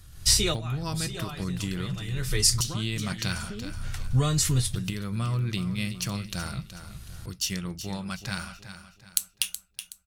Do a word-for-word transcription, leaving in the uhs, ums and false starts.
Mohamed Odilo Kie Mata runs from his Odilo Maulinge Cholta Ochelo Boa Mata